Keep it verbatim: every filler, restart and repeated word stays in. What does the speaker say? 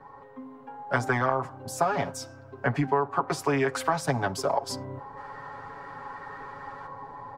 as they are science, and people are purposely expressing themselves.